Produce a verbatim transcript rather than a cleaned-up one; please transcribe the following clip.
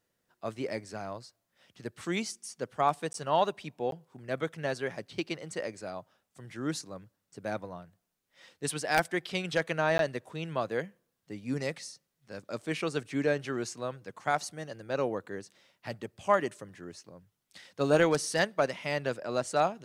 of the exiles, to the priests, the prophets, and all the people whom Nebuchadnezzar had taken into exile from Jerusalem to Babylon. This was after King Jeconiah and the queen mother, the eunuchs, the officials of Judah and Jerusalem, the craftsmen and the metalworkers had departed from Jerusalem. The letter was sent by the hand of Elasah,